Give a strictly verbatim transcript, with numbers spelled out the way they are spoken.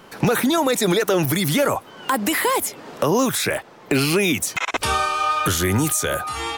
Махнем этим летом в Ривьеру? Отдыхать? Лучше жить. Жениться